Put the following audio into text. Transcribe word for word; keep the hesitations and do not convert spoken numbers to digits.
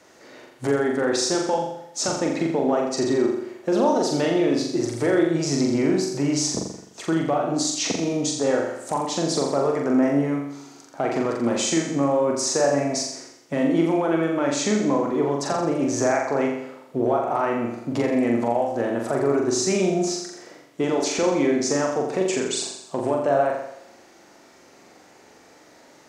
Very, very simple, something people like to do. As well, this menu is, is very easy to use. These three buttons change their function. So if I look at the menu, I can look at my shoot mode, settings, and even when I'm in my shoot mode, it will tell me exactly what I'm getting involved in. If I go to the scenes, it'll show you example pictures of what that